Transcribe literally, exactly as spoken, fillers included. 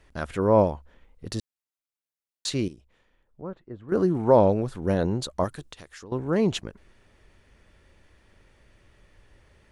After all, it is to see what is really wrong with Wren's architectural arrangement.